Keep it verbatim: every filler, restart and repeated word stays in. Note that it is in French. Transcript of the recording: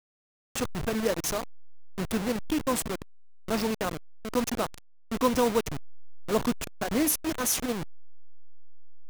sûr que tu n'es pas lié avec ça, on te demande qui consomme majoritairement, quand tu parles, quand tu es en voiture. Alors que tu as l'inspiration